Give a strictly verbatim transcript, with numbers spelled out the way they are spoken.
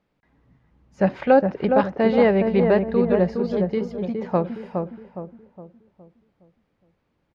Sa flotte est partagée avec les bateaux de la société Spliethoff.